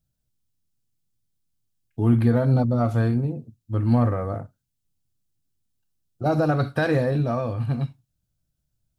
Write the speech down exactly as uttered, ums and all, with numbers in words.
والجيراننا بقى فاهمني بالمرة بقى. لا ده انا بتريق ايه اللي اه